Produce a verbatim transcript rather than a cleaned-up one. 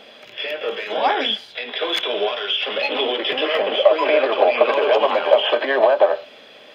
Tampa Bay waters and coastal waters from Englewood to Tarpon Springs are favorable for the development of severe weather.